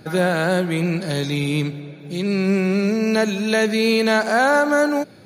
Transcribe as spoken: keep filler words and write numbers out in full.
عذاب أليم. إن الذين آمنوا